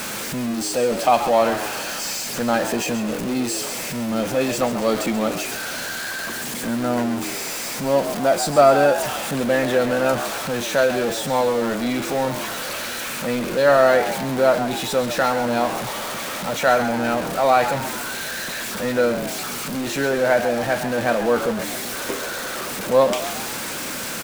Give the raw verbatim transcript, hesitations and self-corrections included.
and stay on top water for night fishing. These, they just don't blow too much. And um, well, that's about it in the banjo minnow. I just try to do a small little review for them. I mean, they're all right. You can go out and get you some, try them on out. I tried them on out. I like them. And uh, you just really have to have to know how to work them. Well.